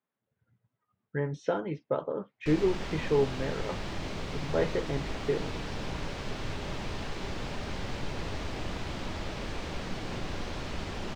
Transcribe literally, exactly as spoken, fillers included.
Ramsani's brother, Jugal Kishore Mehra, would later enter films.